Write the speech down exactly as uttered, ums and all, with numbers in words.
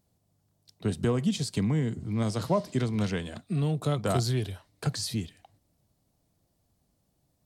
То есть биологически мы на захват и размножение. Ну, как да. звери. Как звери.